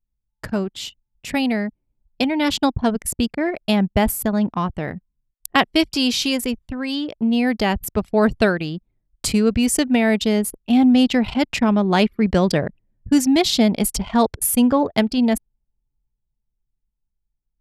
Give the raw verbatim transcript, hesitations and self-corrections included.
coach, trainer, international public speaker, and best-selling author. At fifty, she is a three near deaths before thirty, two abusive marriages, and major head trauma life rebuilder, whose mission is to help single empty nest